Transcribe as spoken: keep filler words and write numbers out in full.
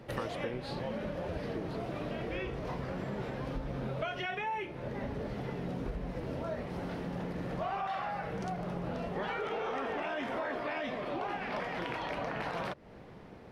First base. Go, Jimmy! First base, first base!